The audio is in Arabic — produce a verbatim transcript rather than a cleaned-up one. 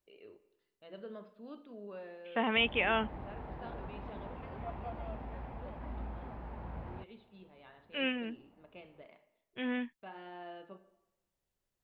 يعني تفضل مبسوط و فهماكي اه. تعرف تشتغل بيشغلوه حاجه معينه يحس اصلا ويعيش فيها، يعني عشان يعيش في امم المكان ده يعني. امم ف... ف